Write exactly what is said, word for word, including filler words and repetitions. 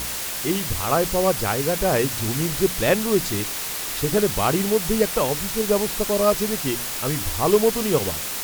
এই ভাড়ায় পাওয়া জায়গাটায় জমির যে প্ল্যান রয়েছে, সেখানে বাড়ির মধ্যেই একটা অফিসের ব্যবস্থা করা আছে দেখে আমি ভালো মতনই অবাক!